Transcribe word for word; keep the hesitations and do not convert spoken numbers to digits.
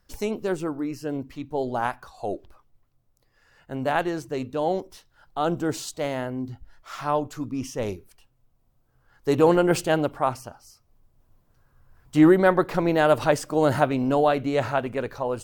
I think there's a reason people lack hope, and that is they don't understand how to be saved. They don't understand the process. Do you remember coming out of high school and having no idea how to get a college